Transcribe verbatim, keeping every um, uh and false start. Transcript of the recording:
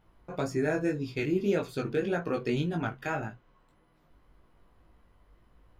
capacidad de digerir y absorber la proteína marcada.